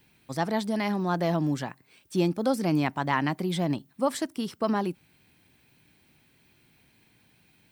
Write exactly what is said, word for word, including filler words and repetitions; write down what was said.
zavraždeného mladého muža. Tieň podozrenia padá na tri ženy. Vo všetkých pomaly